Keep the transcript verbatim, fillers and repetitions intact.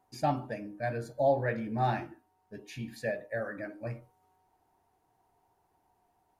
"Something that is already mine," the chief said arrogantly.